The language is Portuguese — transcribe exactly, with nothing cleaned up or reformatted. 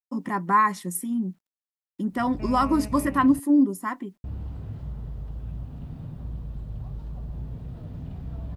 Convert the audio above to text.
pra baixo, assim, então logo você tá no fundo, sabe?